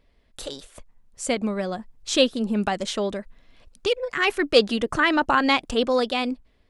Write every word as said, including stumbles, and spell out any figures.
"Keith," said Marilla, shaking him by the shoulder, "didn't I forbid you to climb up on that table again?